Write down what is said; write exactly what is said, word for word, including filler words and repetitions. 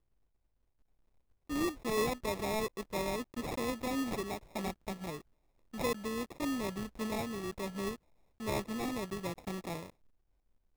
ই ভৈৰৱ বজাৰৰ ওপৰৰ কিশোৰগঞ্জ জিলাত সমাপ্ত হয়, য'ত দুয়োখন নদী পুনৰ মিলিত হৈ মেঘনা নদী গঠন কৰে।